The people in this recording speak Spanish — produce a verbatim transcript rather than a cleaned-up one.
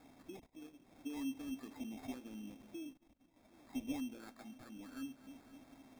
Fue entonces iniciado en Moscú, siguiendo la campaña ANZI,